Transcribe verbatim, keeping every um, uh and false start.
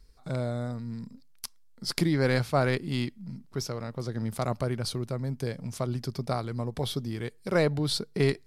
ehm, scrivere e fare i, questa è una cosa che mi farà apparire assolutamente un fallito totale, ma lo posso dire, rebus e